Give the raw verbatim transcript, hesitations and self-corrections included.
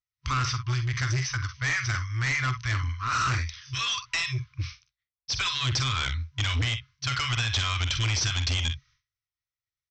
Possibly because he said the fans have made up their mind. Well, and it's been a long time. You know, he took over that job in twenty seventeen.